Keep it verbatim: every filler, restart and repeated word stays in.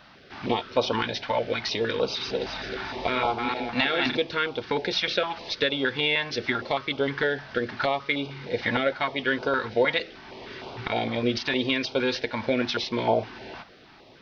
plus or minus twelve, like Serialist says. Um, now is a good time to focus yourself, steady your hands. If you're a coffee drinker, drink a coffee. If you're not a coffee drinker, avoid it. Um, you'll need steady hands for this. The components are small.